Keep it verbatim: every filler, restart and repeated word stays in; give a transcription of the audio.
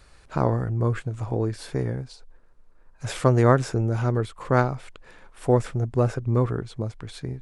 power and motion of the holy spheres, as from the artisan the hammer's craft, forth from the blessed motors must proceed.